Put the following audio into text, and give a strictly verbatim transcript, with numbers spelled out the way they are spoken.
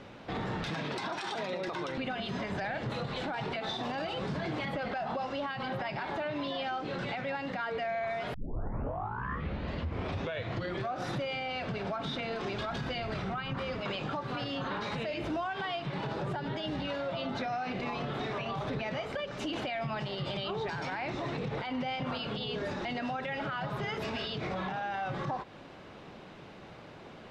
We don't eat dessert traditionally. So, but what we have is like after a meal, everyone gathers. Right. We roast it, we wash it, we roast it, we grind it, we make coffee. So it's more like something you enjoy doing things together. It's like tea ceremony in Asia, right? And then we eat in the modern houses. We eat uh, pork.